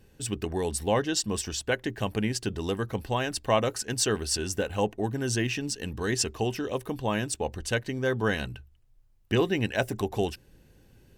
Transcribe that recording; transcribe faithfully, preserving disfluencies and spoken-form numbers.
with the world's largest, most respected companies to deliver compliance products and services that help organizations embrace a culture of compliance while protecting their brand. Building an ethical culture